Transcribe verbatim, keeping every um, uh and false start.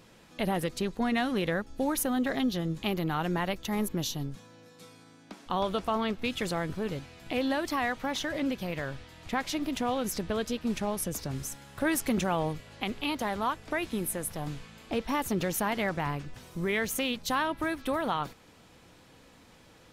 It has a two point oh liter four-cylinder engine and an automatic transmission. All of the following features are included: a low tire pressure indicator, traction control and stability control systems, cruise control, an anti-lock braking system, a passenger side airbag, rear seat child-proof door lock,